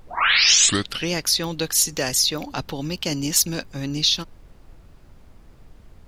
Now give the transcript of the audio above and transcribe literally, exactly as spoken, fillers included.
Cette réaction d'oxydation a pour mécanisme un échange